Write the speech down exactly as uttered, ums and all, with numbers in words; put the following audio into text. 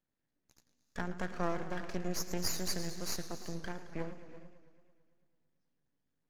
Tanta corda che lui stesso se ne fosse fatto un cappio.